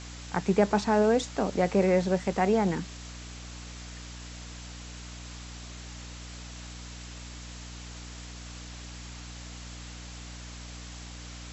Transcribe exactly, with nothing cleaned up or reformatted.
¿A ti te ha pasado esto, ya que eres vegetariana?